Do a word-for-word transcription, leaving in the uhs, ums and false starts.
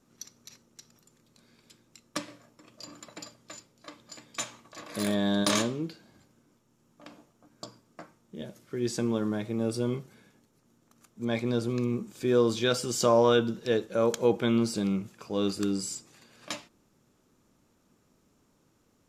And yeah, pretty similar mechanism. The mechanism feels just as solid. It opens and closes.